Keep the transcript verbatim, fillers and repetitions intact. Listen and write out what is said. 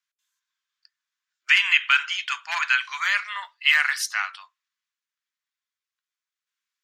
Venne bandito poi dal governo e arrestato.